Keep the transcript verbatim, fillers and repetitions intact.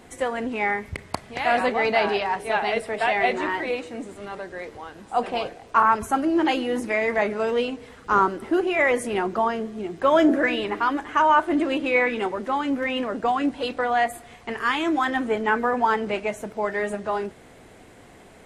Still in here. Yeah, that was a great idea, so yeah, thanks for sharing that. EduCreations is another great one. Okay, um, something that I use very regularly. Um, who here is, you know, going, you know, going green? How how often do we hear, you know, we're going green, we're going paperless, and I am one of the number one biggest supporters of going